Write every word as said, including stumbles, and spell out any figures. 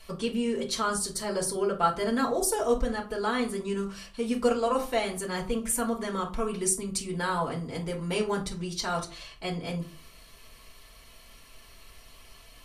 I'll give you a chance to tell us all about that. And I'll also open up the lines, and you know, hey, you've got a lot of fans, and I think some of them are probably listening to you now, and, and they may want to reach out and, and